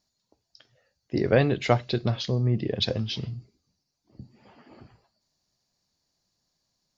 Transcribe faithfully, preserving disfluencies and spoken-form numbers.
The event attracted national media attention.